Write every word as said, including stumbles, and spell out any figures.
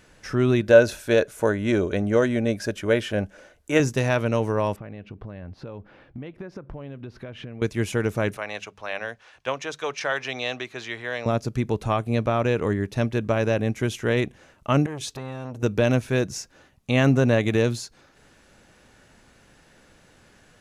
truly does fit for you in your unique situation is to have an overall financial plan. So make this a point of discussion with your certified financial planner. Don't just go charging in because you're hearing lots of people talking about it or you're tempted by that interest rate. Understand the benefits and the negatives.